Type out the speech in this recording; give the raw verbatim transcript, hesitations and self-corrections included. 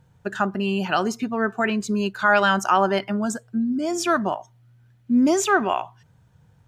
the company, had all these people reporting to me, car allowance, all of it, and was miserable, miserable.